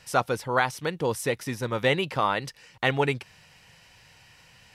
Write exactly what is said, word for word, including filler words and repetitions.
suffers harassment or sexism of any kind and would